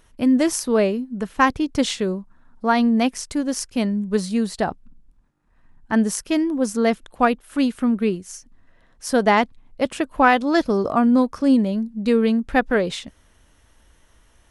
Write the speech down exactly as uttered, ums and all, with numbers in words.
In this way, the fatty tissue lying next to the skin was used up, and the skin was left quite free from grease, so that it required little or no cleaning during preparation.